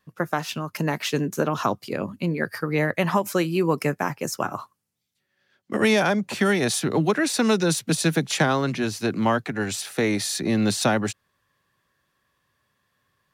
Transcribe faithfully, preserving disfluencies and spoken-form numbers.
professional connections that'll help you in your career. And hopefully you will give back as well. Maria, I'm curious, what are some of the specific challenges that marketers face in the cyber